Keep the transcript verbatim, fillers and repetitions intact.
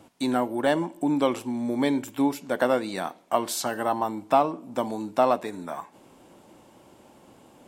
inaugurem un dels moments durs de cada dia, el sagramental de muntar la tenda.